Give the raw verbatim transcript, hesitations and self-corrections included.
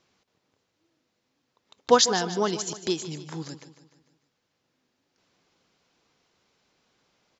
Пошлая Молли все песни буллет.